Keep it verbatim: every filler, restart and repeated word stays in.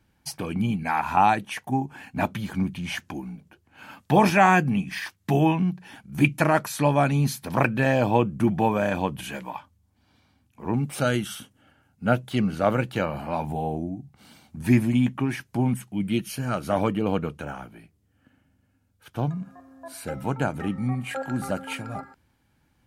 Stoní na háčku napíchnutý špunt. Pořádný špunt, vytraxlovaný z tvrdého dubového dřeva. Rumcajs nad tím zavrtěl hlavou, vyvlíkl špunt z udice a zahodil ho do trávy. V tom se voda v rybníčku začala